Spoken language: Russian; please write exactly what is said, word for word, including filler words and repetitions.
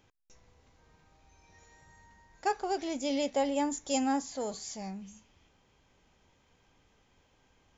как выглядели итальянские насосы